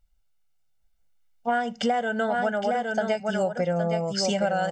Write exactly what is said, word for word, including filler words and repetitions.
Ay, claro, no, Ay, bueno, vos claro, eres bastante no, bueno, activo, vos eres bastante pero activo, sí es verdad